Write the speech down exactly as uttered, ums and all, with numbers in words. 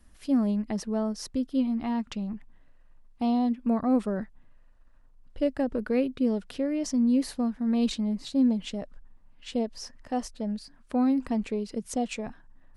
feeling as well as speaking and acting, and, moreover, pick up a great deal of curious and useful information in seamanship, ships, customs, foreign countries, et cetera,